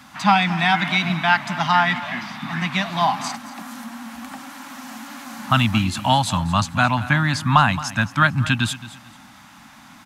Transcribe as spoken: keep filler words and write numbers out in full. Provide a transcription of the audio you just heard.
time navigating back to the hive, and they get lost. Honeybees also must battle various mites that threaten to destroy